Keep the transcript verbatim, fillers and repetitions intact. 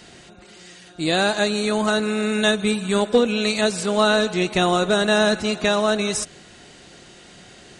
يا أيها النبي قل لأزواجك وبناتك ونسائك